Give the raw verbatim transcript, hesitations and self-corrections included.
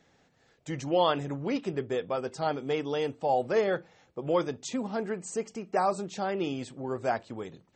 Dujuan had weakened a bit by the time it made landfall there, but more than two hundred sixty thousand Chinese were evacuated.